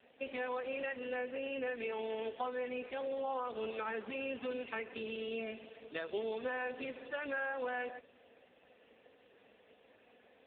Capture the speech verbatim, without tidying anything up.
وإلى الذين من قبلك الله العزيز الحكيم له ما في السماوات